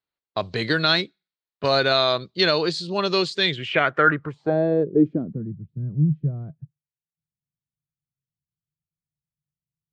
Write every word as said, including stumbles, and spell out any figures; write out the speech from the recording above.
a bigger night. But, um, you know, this is one of those things. We shot thirty percent. They shot thirty percent. We shot